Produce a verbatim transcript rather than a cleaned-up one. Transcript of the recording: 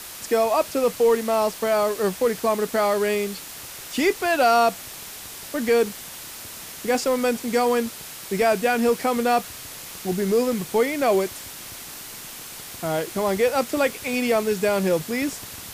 Let's go up to the forty miles per hour or forty kilometer per hour range. Keep it up. We're good. We got some momentum going. We got a downhill coming up. We'll be moving before you know it. All right, come on, get up to like eighty on this downhill, please.